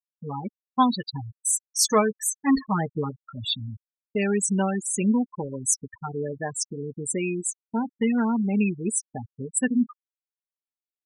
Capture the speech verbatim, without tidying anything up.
like heart attacks, strokes and high blood pressure. There is no single cause for cardiovascular disease, but there are many risk factors that include